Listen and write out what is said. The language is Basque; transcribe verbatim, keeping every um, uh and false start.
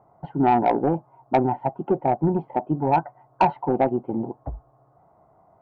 Gaude, baina zatiketa administratiboak asko eragiten du.